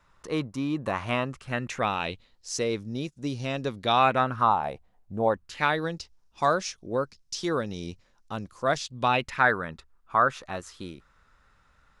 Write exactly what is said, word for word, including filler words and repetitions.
A deed the hand can try, save 'neath the hand of God on high, nor tyrant harsh work tyranny, uncrushed by tyrant harsh as he.